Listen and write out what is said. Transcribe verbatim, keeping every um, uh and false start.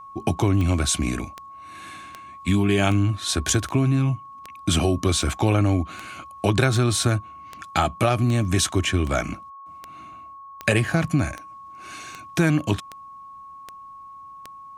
u okolního vesmíru. Julian se předklonil, zhoupl se v kolenou, odrazil se a plavně vyskočil ven. Richard ne. Ten od